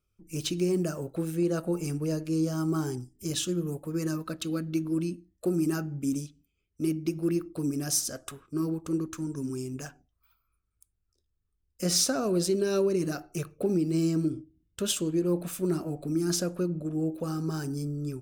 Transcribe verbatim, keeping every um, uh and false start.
ekigenda okuviirako embuyaga ey'amaanyi esuubirwa okubeera wakati wa diguli kkumi na bbiri ne diguli kkumi na ssatu n'obutundutundu mwenda. Essaawa we zinaawerera ekkumi n'emu tosuubira okufuna okumyansa kw'eggulu okw'amaanyi ennyo.